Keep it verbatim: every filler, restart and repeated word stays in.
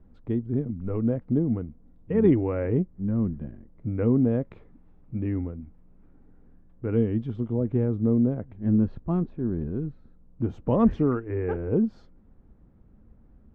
Escaped him. No Neck Newman. Anyway. No neck. No Neck Newman. But anyway, he just looks like he has no neck. And the sponsor is? The sponsor is...